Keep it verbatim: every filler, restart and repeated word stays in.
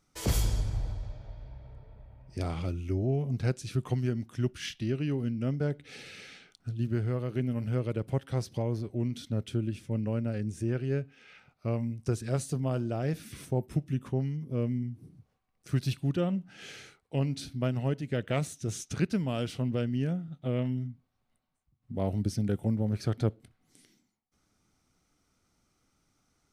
Ja, hallo und herzlich willkommen hier im Club Stereo in Nürnberg. Liebe Hörerinnen und Hörer der Podcast-Brause und natürlich von Neuner in Serie. Ähm, das erste Mal live vor Publikum ähm, fühlt sich gut an. Und mein heutiger Gast, das dritte Mal schon bei mir, ähm, war auch ein bisschen der Grund, warum ich gesagt habe,